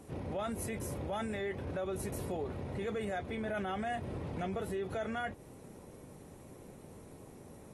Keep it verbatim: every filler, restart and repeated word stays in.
One six one eight double six four. ठीक है भाई, हैप्पी मेरा नाम है, नंबर सेव करना।